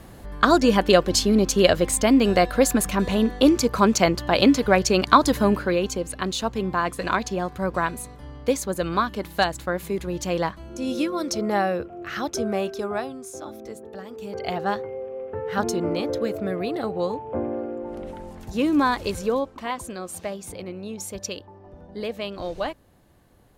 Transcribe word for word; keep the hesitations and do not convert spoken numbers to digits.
Aldi had the opportunity of extending their Christmas campaign into content by integrating out-of-home creatives and shopping bags in R T L programs. This was a market first for a food retailer. Do you want to know how to make your own softest blanket ever? How to knit with merino wool? Yuma is your personal space in a new city. Living or working